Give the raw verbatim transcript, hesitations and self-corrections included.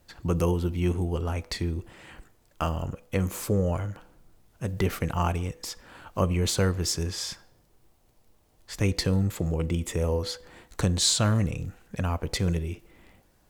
But those of you who would like to um, inform a different audience of your services, stay tuned for more details concerning an opportunity